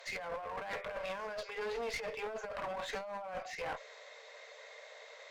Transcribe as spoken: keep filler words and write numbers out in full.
Valorar i premiar les millors iniciatives de promoció del valencià.